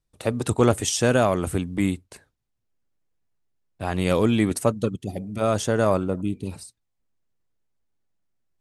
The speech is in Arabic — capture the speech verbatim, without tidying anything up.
بتحب تاكلها في الشارع ولا في البيت؟ يعني اقول لي بتفضل بتحبها شارع ولا بيت احسن؟